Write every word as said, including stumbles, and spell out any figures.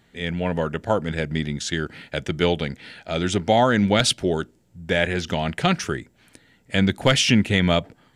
in one of our department head meetings here at the building. Uh, there's a bar in Westport that has gone country. And the question came up,